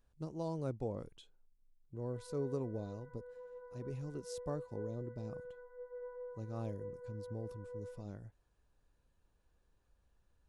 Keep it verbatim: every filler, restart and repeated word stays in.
Not long I bore it, nor so little while, but I beheld it sparkle round about, like iron that comes molten from the fire.